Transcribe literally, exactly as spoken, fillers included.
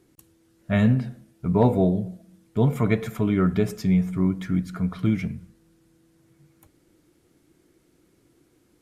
And, above all, don't forget to follow your destiny through to its conclusion.